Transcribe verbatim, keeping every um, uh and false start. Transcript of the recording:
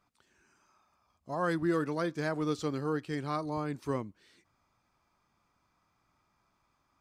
All right, we are delighted to have with us on the Hurricane Hotline from